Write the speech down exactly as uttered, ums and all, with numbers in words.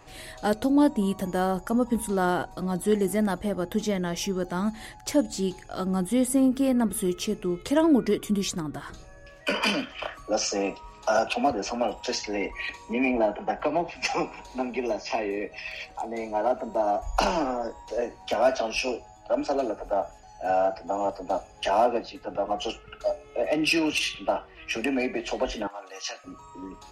Thongwa di tanda kama pinsula ngazue lezena pheba thujena shiwatang chapji ngazue sengke namsui chetu kirang ngode thundishnangda. Lase thongwa de samal tesle nimingla tanda kama pinsu namgilla chaye ane ngara tanda kyaga chanshu ramsala la tanda tanda tanda kyaga ji tanda ngazo N G O tanda shuri maybe chobachi nanga lecha